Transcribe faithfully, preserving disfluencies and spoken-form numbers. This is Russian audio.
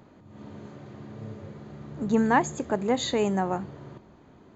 гимнастика для шейного